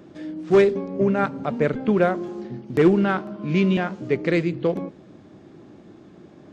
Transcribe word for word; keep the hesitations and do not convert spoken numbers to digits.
fue una apertura de una línea de crédito